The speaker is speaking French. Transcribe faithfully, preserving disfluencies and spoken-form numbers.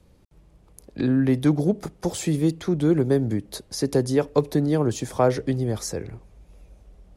Les deux groupes poursuivaient tous deux le même but, c'est-à-dire obtenir le suffrage universel.